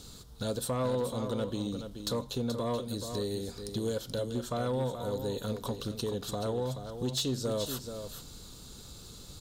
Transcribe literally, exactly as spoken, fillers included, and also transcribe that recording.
Now the firewall I'm going to be talking about is the U F W firewall, or the uncomplicated firewall, which is of